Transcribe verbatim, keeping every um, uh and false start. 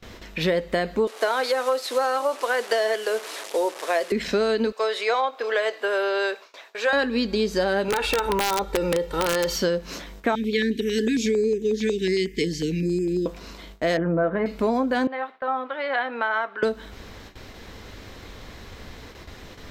J'étais pourtant hier au soir auprès d'elle, auprès du feu nous causions tous les deux. Je lui disais, ma charmante maîtresse, quand viendrait le jour où j'aurai tes amours? Elle me répond d'un air tendre et aimable,